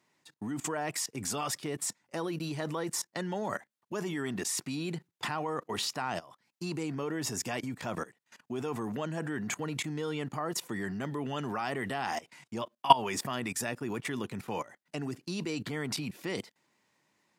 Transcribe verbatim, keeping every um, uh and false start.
Roof racks, exhaust kits, L E D headlights, and more. Whether you're into speed, power, or style, eBay Motors has got you covered. With over one hundred twenty-two million parts for your number one ride or die, you'll always find exactly what you're looking for. And with eBay Guaranteed Fit,